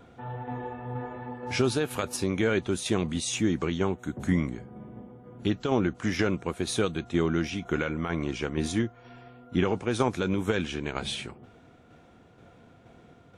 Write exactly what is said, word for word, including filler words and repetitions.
Joseph Ratzinger est aussi ambitieux et brillant que Küng. Étant le plus jeune professeur de théologie que l'Allemagne ait jamais eu, il représente la nouvelle génération.